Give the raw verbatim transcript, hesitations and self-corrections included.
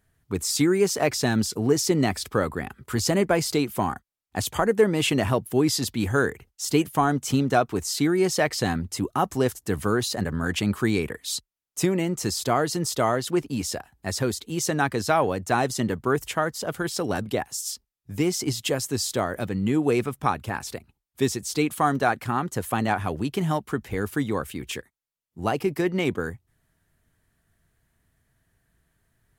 With SiriusXM's Listen Next program, presented by State Farm. As part of their mission to help voices be heard, State Farm teamed up with SiriusXM to uplift diverse and emerging creators. Tune in to Stars and Stars with Issa, as host Issa Nakazawa dives into birth charts of her celeb guests. This is just the start of a new wave of podcasting. Visit state farm dot com to find out how we can help prepare for your future. Like a good neighbor,